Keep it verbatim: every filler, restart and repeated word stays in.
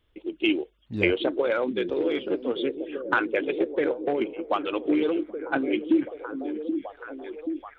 ejecutivo. Yeah. Ellos se apoderaron de todo eso, entonces, ante el desespero, hoy, cuando no pudieron admitir